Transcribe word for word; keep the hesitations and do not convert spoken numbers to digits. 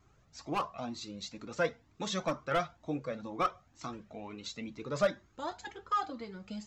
そこは安心してください。もしよかったら今回の動画参考にしてみてください。バーチャルカードでの決